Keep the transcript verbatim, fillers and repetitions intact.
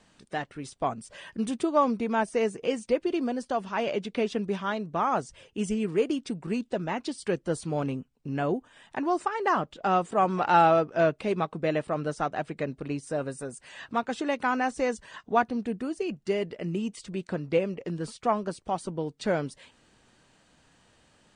that response. Ntuthuko Mdima says, is Deputy Minister of Higher Education behind bars? Is he ready to greet the magistrate this morning? No. And we'll find out uh, from uh, uh, K. Makubele from the South African Police Services. Makashule Kana says, what Mduduzi did needs to be condemned in the strongest possible terms.